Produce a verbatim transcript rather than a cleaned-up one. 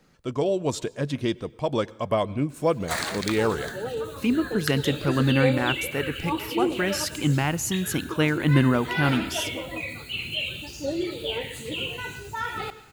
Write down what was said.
The goal was to educate the public about new flood maps for the area. FEMA presented preliminary maps that depict flood risk in Madison, Saint Clair, and Monroe counties.